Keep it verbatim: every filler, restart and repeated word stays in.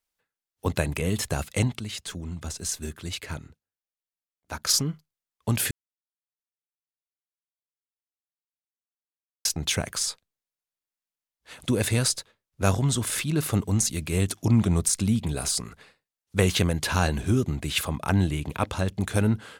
Und dein Geld darf endlich tun, was es wirklich kann. Wachsen und für Tracks. Du erfährst, warum so viele von uns ihr Geld ungenutzt liegen lassen, welche mentalen Hürden dich vom Anlegen abhalten können